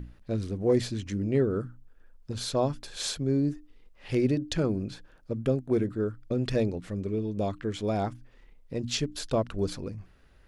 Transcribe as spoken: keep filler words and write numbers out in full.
As the voices drew nearer, the soft, smooth, hated tones of Dunk Whitaker untangled from the little doctor's laugh, and Chip stopped whistling.